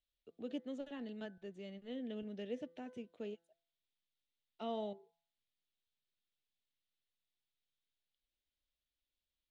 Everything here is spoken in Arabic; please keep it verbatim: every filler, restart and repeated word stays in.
وجهة نظري عن المادة دي، يعني إن أنا لو المدرسة بتاعتي كويسة. اه.